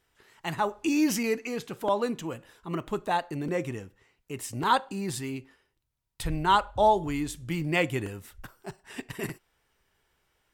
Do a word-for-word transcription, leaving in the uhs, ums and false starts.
and how easy it is to fall into it. I'm going to put that in the negative. It's not easy to not always be negative.